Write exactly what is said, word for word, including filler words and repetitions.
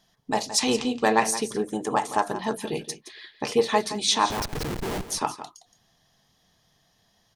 Mae'r teulu welais ti flwyddyn ddiwethaf yn hyfryd, felly rhaid i ni siarad gyda'n nhw eto.